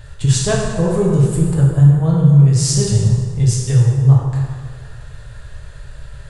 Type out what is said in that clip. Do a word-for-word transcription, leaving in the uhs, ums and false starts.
To step over the feet of anyone who is sitting is ill luck.